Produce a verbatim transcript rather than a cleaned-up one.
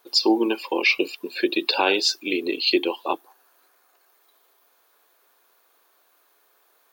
Erzogene Vorschriften für Details lehne ich jedoch ab.